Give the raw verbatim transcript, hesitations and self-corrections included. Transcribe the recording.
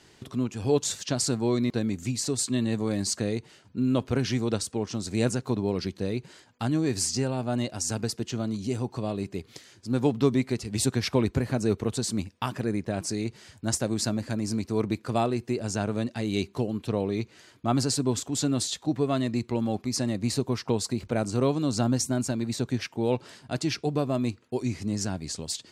Tknúť hoc v čase vojny témy výsostne nevojenskej, no pre život a spoločnosť viac ako dôležitej, a ňou je vzdelávanie a zabezpečovanie jeho kvality. Sme v období, keď vysoké školy prechádzajú procesmi akreditácií, nastavujú sa mechanizmy tvorby kvality a zároveň aj jej kontroly. Máme za sebou skúsenosť kupovania diplomov, písania vysokoškolských prác rovno zamestnancami vysokých škôl a tiež obavami o ich nezávislosť.